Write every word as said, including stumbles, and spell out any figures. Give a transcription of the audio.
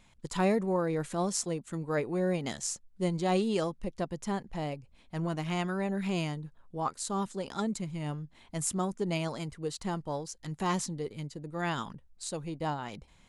The tired warrior fell asleep from great weariness. Then Jael picked up a tent peg, and with a hammer in her hand, walked softly unto him, and smote the nail into his temples, and fastened it into the ground. So he died.